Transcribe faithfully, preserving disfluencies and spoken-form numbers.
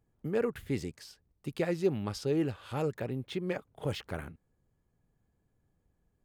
مےٚ روٚٹ فزیکس تکیاز مسایل حل کرٕنۍ چھ مےٚ خۄش کران۔